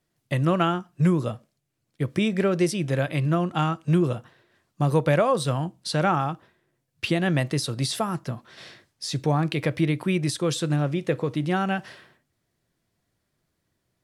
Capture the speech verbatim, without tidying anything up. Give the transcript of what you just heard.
e non ha nulla. Il pigro desidera e non ha nulla, ma l'operoso sarà pienamente soddisfatto. Si può anche capire qui il discorso nella vita quotidiana.